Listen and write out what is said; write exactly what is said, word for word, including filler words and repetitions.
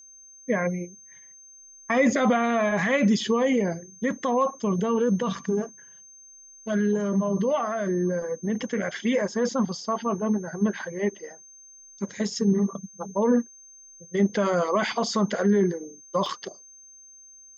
يعني عايز ابقى هادي شويه، ليه التوتر ده وليه الضغط ده؟ فالموضوع ال- ان انت تبقى فري اساسا في السفر ده من اهم الحاجات يعني. انت تحس ان انت حر، ان انت رايح اصلا تقلل الضغط،